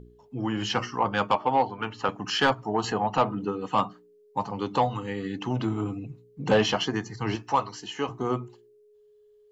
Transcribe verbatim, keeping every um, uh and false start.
Oui, ils cherchent toujours la meilleure performance, donc même si ça coûte cher, pour eux c'est rentable, de, enfin, en termes de temps et tout, de, d'aller chercher des technologies de pointe. Donc c'est sûr que